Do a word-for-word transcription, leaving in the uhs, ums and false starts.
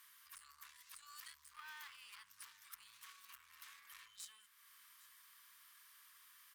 toi et à tout prix. Je